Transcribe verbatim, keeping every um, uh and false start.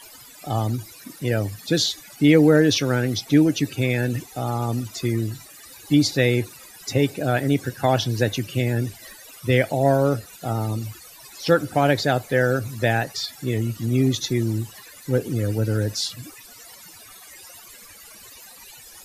Um, you know, just be aware of your surroundings. Do what you can um, to be safe. Take uh, any precautions that you can. There are um, certain products out there that you know you can use to, you know, whether it's